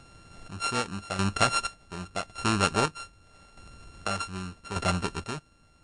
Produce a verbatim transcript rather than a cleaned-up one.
insert and find test, so back through that one, as we programmed it to do.